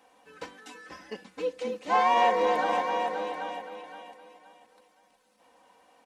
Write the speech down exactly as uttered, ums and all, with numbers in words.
We can carry on.